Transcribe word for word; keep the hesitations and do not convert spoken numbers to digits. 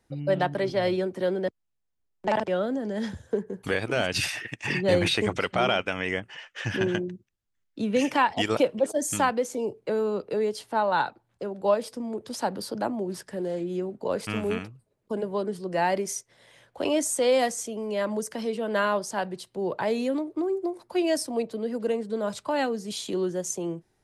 Vai dar pra já Hum, ir entrando na Mariana, né? verdade. Já Eu ir chego curtindo. preparada, amiga. Sim. E vem cá, é E lá. porque você Hum, sabe, assim, eu, eu ia te falar, eu gosto muito, tu sabe, eu sou da música, né? E eu gosto muito, uhum, quando eu vou nos lugares, conhecer, assim, a música regional, sabe? Tipo, aí eu não, não, não conheço muito no Rio Grande do Norte. Qual é os estilos, assim?